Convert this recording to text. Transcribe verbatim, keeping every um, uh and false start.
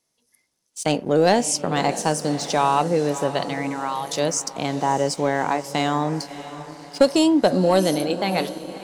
Saint Louis for my ex-husband's job, who is a veterinary neurologist, and that is where I found cooking, but more than anything, I just